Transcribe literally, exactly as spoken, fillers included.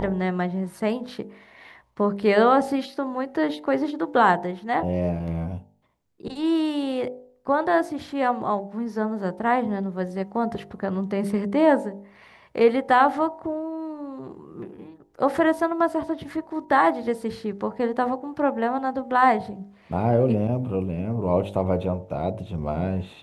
né, mais recente, porque eu assisto muitas coisas dubladas, né? É, E quando eu assisti há alguns anos atrás, né, não vou dizer quantos porque eu não tenho certeza, ele tava com oferecendo uma certa dificuldade de assistir, porque ele tava com um problema na dublagem. ah, eu lembro, eu lembro. O áudio estava adiantado demais.